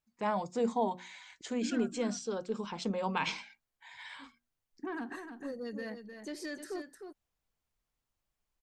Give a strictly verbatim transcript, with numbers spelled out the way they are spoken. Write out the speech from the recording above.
当然我最后出于心理建设，最后还是没有买。对对对，就是兔